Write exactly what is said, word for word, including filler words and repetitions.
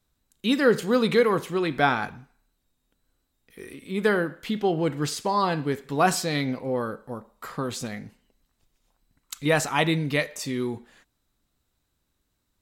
either it's really good or it's really bad. Either people would respond with blessing or or cursing. Yes, I didn't get to